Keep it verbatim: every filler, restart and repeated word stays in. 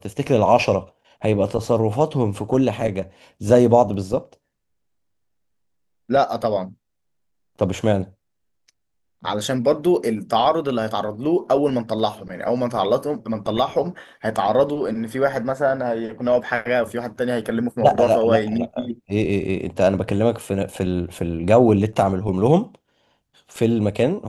تفتكر العشرة هيبقى تصرفاتهم في كل حاجة زي بعض بالظبط؟ لا طبعا. طب اشمعنى؟ علشان برضو التعرض اللي هيتعرض له اول ما نطلعهم، يعني اول ما نطلعهم ما نطلعهم هيتعرضوا ان في واحد مثلا هيقنعه بحاجه وفي واحد تاني هيكلمه في لا موضوع لا فهو لا هيميل لا، فيه. ايه ايه ايه انت، انا بكلمك في في ال- في الجو اللي انت عاملهم لهم في المكان.